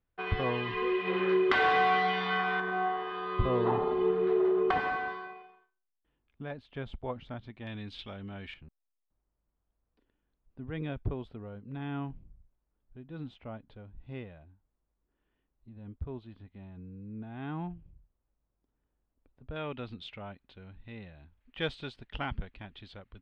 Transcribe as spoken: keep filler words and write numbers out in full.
pull, pull. Let's just watch that again in slow motion. The ringer pulls the rope now, but it doesn't strike till here. He then pulls it again now, but the bell doesn't strike till here, just as the clapper catches up with